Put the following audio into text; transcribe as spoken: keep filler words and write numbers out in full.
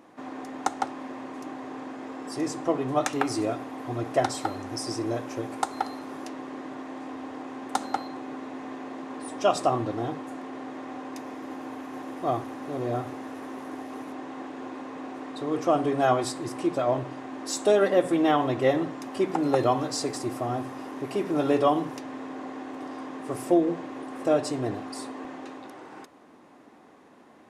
See, it's probably much easier on a gas ring. This is electric. It's just under now. Well, there we are. So what we'll try and do now is, is keep that on. Stir it every now and again, keeping the lid on. That's sixty-five. We're keeping the lid on for a full thirty minutes.